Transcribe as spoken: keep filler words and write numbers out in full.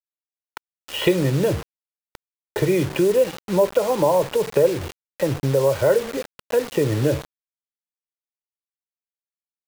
Syngende kryturet måtte ha mat og stell, enten det var helg eller syngende.